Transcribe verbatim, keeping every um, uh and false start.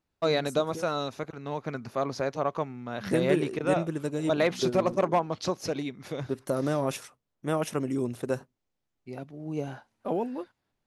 اه يعني ده نسيت كام. مثلا انا فاكر ان هو كان الدفاع له ساعتها رقم خيالي ديمبلي كده. ديمبلي ده ما جايب لعبش ثلاث اربع ماتشات سليم. بتاع مية وعشرة مية وعشرة مليون في ده. يا ابويا. اه والله.